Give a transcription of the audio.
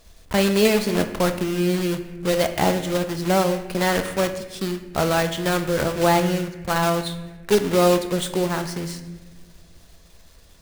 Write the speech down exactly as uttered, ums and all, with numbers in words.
Pioneers in a poor community where the average wealth is low cannot afford to keep a large number of wagons, plows, good roads, or schoolhouses.